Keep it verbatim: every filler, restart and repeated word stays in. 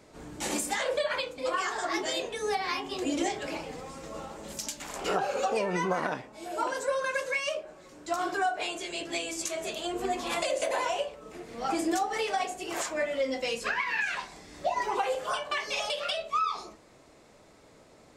It's not right. I can do it. I can do it. You do it? Okay. Okay, remember. Oh my. What was rule number three? Don't throw paint at me, please. You have to aim for the canvas, right? Because nobody likes to get squirted in the face. Ah!